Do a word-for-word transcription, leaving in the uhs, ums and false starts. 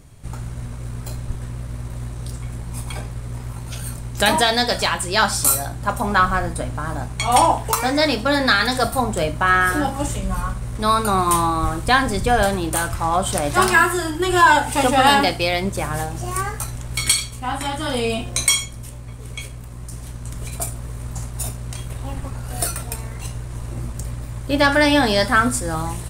珍珍那个夹子要洗了，它碰到它的嘴巴了。哦。珍珍，你不能拿那个碰嘴巴。真的不行吗 ？No No， 这样子就有你的口水。用夹子那个就不能给别人夹了。夹子在这里。丽达不能用你的汤匙哦。